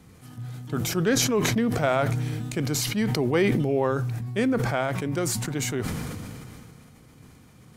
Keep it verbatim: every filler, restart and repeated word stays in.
The traditional canoe pack can distribute the weight more in the pack and does traditionally